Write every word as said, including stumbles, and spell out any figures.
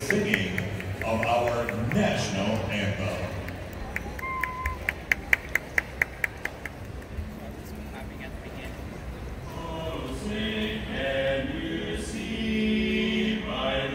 Singing of our national anthem.